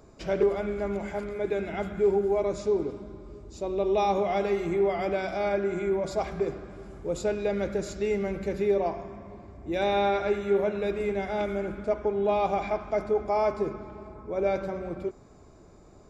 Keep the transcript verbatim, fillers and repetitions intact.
أشهد أن محمدًا عبده ورسوله صلى الله عليه وعلى آله وصحبه وسلم تسليمًا كثيرًا. يا أيها الذين آمنوا اتقوا الله حق تقاته ولا تموتن